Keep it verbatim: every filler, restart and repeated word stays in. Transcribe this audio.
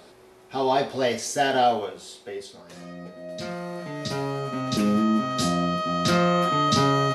how I play Sad Hours bass line.